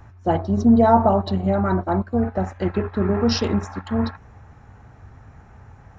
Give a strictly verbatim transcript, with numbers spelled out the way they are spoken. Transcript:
Seit diesem Jahr baute Hermann Ranke das Ägyptologische Institut